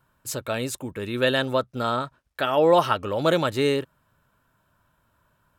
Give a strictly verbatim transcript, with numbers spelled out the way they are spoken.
सकाळीं स्कूटरीवेल्यान वतना कावळो हागलो मरे म्हाजेर.